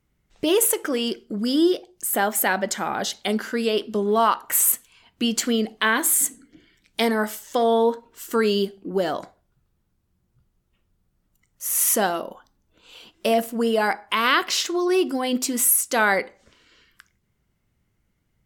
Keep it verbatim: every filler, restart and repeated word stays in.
Basically, we self-sabotage and create blocks between us and our full free will. So, if we are actually going to start